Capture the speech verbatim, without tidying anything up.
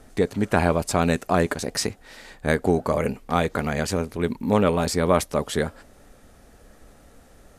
että mitä he ovat saaneet aikaiseksi kuukauden aikana, ja sieltä tuli monenlaisia vastauksia.